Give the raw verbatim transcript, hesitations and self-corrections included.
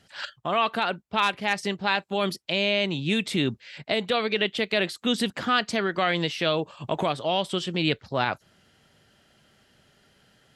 on all podcasting platforms and YouTube. And don't forget to check out exclusive content regarding the show across all social media platforms.